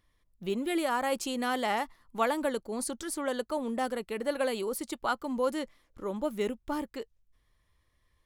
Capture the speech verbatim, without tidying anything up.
விண்வெளி ஆராய்ச்சியினால வளங்களுக்கும் சுற்றுச்சூழலுக்கும் உண்டாகுற கெடுதல்களை யோசிச்சு பாக்கும்போது ரொம்ப வெறுப்பா இருக்கு.